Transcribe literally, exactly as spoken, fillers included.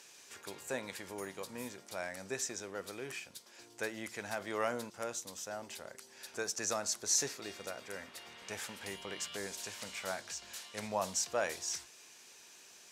difficult thing if you've already got music playing, and this is a revolution, that you can have your own personal soundtrack that's designed specifically for that drink. Different people experience different tracks in one space.